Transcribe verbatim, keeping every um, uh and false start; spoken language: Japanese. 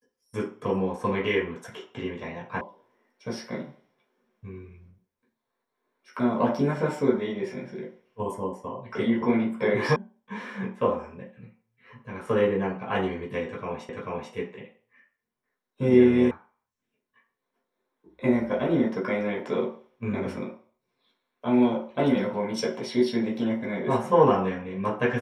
ずっともうそのゲームつきっきりみたいな感じ。確かに。うん。しかも飽きなさそうでいいですね、それ。そうそうそう。有効に使えるし。そうなんだよね。なんかそれでなんかアニメ見たりとかもしてとかもしてて。へえ。え、なんかアニメとかになると、うん、なんかその、あんまアニメの方見ちゃって集中できなくないですか？あ、そうなんだよね。全く